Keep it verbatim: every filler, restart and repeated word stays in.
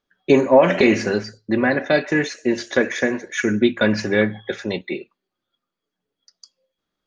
In all cases, the manufacturer's instructions should be considered definitive.